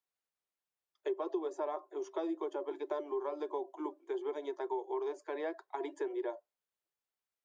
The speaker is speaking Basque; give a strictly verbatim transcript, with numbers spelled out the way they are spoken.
Aipatu bezala, Euskadiko txapelketan lurraldeko klub desberdinetako ordezkariak aritzen dira.